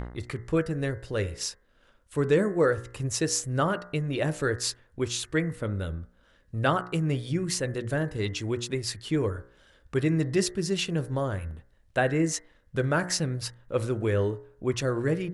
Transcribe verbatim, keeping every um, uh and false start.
it could put in their place. For their worth consists not in the efforts which spring from them, not in the use and advantage which they secure, but in the disposition of mind, that is, the maxims of the will which are ready